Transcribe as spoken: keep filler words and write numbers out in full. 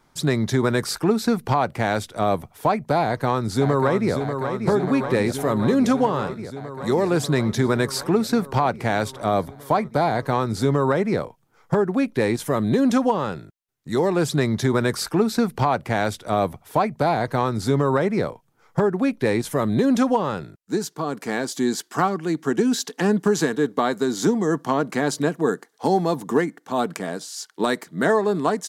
Listening to an exclusive podcast of Fight Back on Zoomer Radio. Zoomer Radio. Heard weekdays from noon to one. You're listening to an exclusive podcast of Fight Back on Zoomer Radio. Heard weekdays from noon to one. You're listening to an exclusive podcast of Fight Back on Zoomer Radio. Heard weekdays from noon to one. This podcast is proudly produced and presented by the Zoomer Podcast Network, home of great podcasts like Maryland Lights